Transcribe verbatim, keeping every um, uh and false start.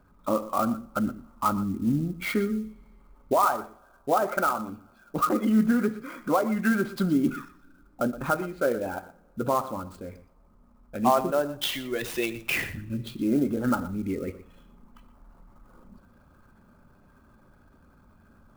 Uh, an, an, an Anichu? Why? Why, Konami? Why do you do this? Why do you do this to me? An, how do you say that? The boss monster. Anunchu, I think. You need to get him out immediately.